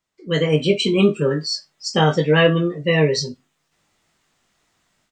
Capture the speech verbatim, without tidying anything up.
where the Egyptian influence started Roman verism.